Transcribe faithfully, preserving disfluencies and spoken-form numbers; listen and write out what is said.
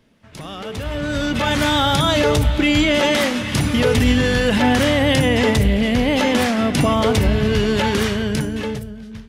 पागल बनायो प्रिय यो दिल है रे पागल।